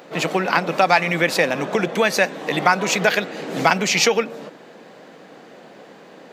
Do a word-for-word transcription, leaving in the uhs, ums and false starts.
مش يقول عنده طابع اليونيفرسال، لانه كل التوانسه اللي ما عندوش يدخل اللي ما عندوش شغل